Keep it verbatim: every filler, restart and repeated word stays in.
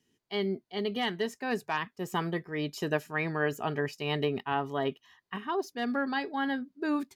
And and again, this goes back to some degree to the framers' understanding of like a House member might want to move